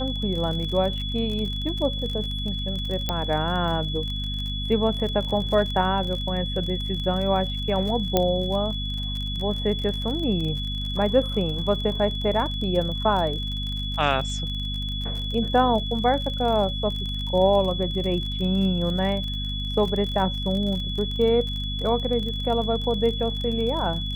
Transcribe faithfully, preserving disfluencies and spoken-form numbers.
tranquila, amiga. Eu acho que se você está se sentindo preparado, se você está confortável com essa decisão, eu acho que é uma boa você se assumir. Mas assim, você faz terapia, não faz? Faço. Então, conversa com a sua psicóloga direitinho, né, sobre esse assunto, porque eu acredito que ela vai poder te auxiliar.